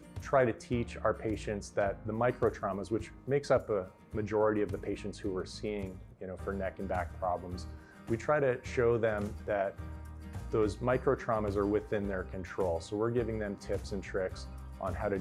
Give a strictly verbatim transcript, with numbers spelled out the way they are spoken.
try to teach our patients that the microtraumas, which makes up a majority of the patients who we're seeing, you know, for neck and back problems, we try to show them that those microtraumas are within their control. So we're giving them tips and tricks on how to